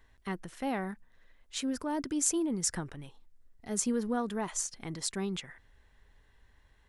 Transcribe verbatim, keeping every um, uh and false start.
At the fair, she was glad to be seen in his company, as he was well dressed and a stranger.